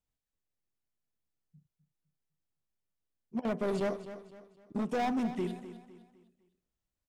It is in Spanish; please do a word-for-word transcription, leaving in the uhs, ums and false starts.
Bueno, pues yo no te voy a mentir.